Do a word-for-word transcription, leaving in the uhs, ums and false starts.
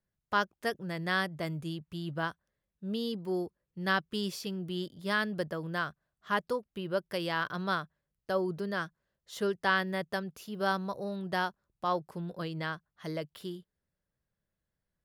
ꯄꯥꯛꯇꯛꯅꯅ ꯗꯟꯗꯤ ꯄꯤꯕ, ꯃꯤꯕꯨ ꯅꯥꯄꯤ ꯁꯤꯡꯕꯤ ꯌꯥꯟꯕꯗꯧꯅ ꯍꯥꯠꯇꯣꯛꯄꯤꯕ ꯀꯌꯥ ꯑꯃ ꯇꯧꯗꯨꯅ ꯁꯨꯜꯇꯥꯟꯅ ꯇꯝꯊꯤꯕ ꯃꯑꯣꯡꯗ ꯄꯥꯎꯈꯨꯝ ꯑꯣꯏꯅ ꯍꯜꯂꯛꯈꯤ꯫